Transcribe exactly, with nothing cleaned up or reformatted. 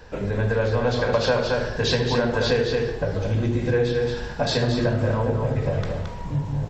L'increment de les dones que passa de cent quaranta-set el dos mil vint-i-tres a cent setanta-nou aquest any.